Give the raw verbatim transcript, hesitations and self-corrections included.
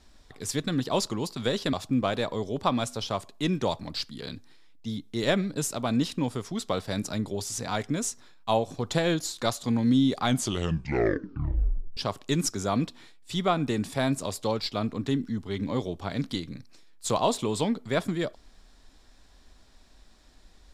Es wird nämlich ausgelost, welche Mannschaften bei der Europameisterschaft in Dortmund spielen. Die E M ist aber nicht nur für Fußballfans ein großes Ereignis, auch Hotels, Gastronomie, Einzelhändler, insgesamt fiebern den Fans aus Deutschland und dem übrigen Europa entgegen. Zur Auslosung werfen wir